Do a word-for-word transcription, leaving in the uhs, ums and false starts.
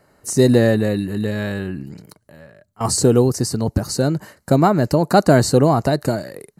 Tu sais, le, le, le, le euh, en solo, tu sais, c'est une autre personne. Comment, mettons, quand tu as un solo en tête, quand,